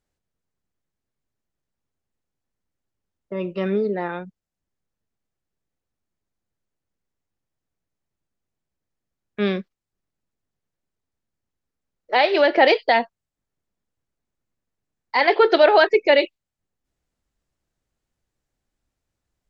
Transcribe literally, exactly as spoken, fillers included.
كانت جميلة. امم. ايوه كاريتا. انا كنت بروح وقت الكاريتا.